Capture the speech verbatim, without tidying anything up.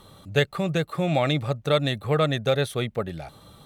ଦେଖୁଁ ଦେଖୁଁ ମଣିଭଦ୍ର ନିଘୋଡ଼ ନିଦରେ ଶୋଇପଡ଼ିଲା ।